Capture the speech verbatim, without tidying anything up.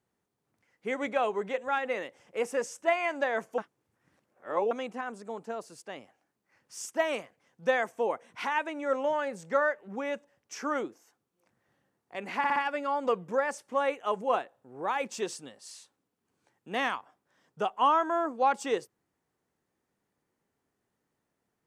Here we go. We're getting right in it. It says, stand therefore. How many times is it going to tell us to stand? Stand therefore, having your loins girt with truth, and having on the breastplate of what? Righteousness. Now, the armor, watch this.